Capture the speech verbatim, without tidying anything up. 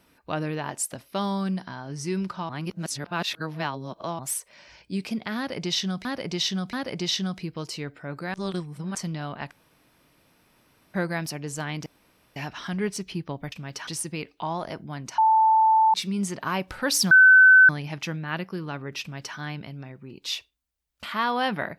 Whether that's the phone, a Zoom call, you can add additional, add additional, add additional people to your program to know programs are designed to have hundreds of people participate all at one time, which means that I personally have dramatically leveraged my time and my reach. However,